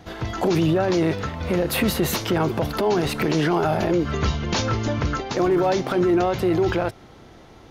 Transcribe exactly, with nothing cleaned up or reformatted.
convivial et, et là-dessus, c'est ce qui est important et ce que les gens aiment. Et on les voit, ils prennent des notes et donc là,